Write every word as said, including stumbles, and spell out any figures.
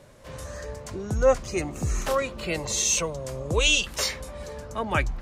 Looking freaking sweet. Oh my